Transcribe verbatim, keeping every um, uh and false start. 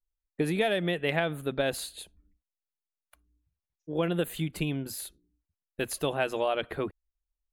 Because you got to admit, they have the best, one of the few teams that still has a lot of cohesion